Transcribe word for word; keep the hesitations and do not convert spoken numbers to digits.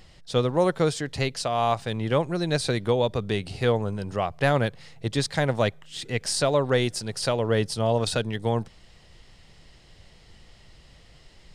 So the roller coaster takes off, and you don't really necessarily go up a big hill and then drop down it. It just kind of like accelerates and accelerates, and all of a sudden you're going